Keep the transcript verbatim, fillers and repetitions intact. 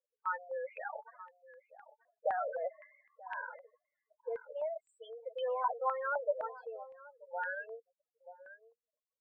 on your show. So um, there can't seem to be a lot going on, but once you learn, learn